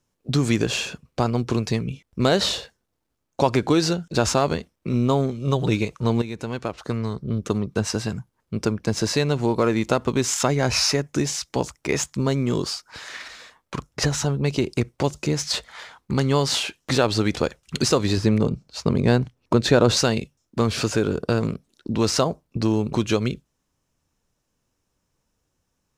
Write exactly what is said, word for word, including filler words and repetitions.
Dúvidas? Pá, não me perguntem a mim. Mas, qualquer coisa, já sabem, não, não me liguem. Não me liguem também, pá, porque eu não estou muito nessa cena. Não estou muito nessa cena. Vou agora editar para ver se sai às sete esse podcast manhoso. Porque já sabem como é que é. É podcasts manhosos que já vos habituei. Isto é o vigésimo nono, se não me engano. Quando chegar aos cem, vamos fazer um, doação do Kujomi.